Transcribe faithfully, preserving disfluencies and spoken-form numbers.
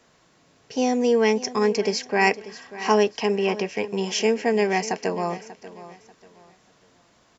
P M Lee went on to describe how it can be a different nation from the rest of the world.